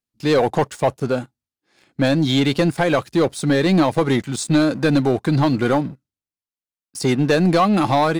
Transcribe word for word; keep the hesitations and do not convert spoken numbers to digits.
og kortfattede, men gir ikke en feilaktig oppsummering av forbrytelsene denne boken handler om. Siden den gang har